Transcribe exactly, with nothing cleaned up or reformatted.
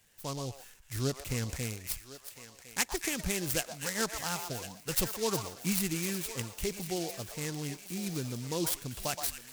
funnel drip campaigns. ActiveCampaign is that rare platform that's affordable, easy to use, and capable of handling even the most complex